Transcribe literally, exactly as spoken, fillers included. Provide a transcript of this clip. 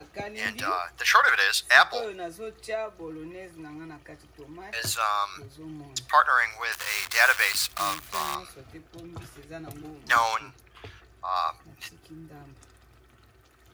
And uh, the short of it is, Apple is um, partnering with a database of um, known uh,